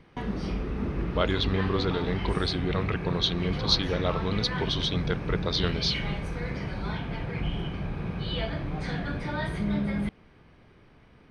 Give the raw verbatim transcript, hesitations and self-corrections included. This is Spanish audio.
Varios miembros del elenco recibieron reconocimientos y galardones por sus interpretaciones.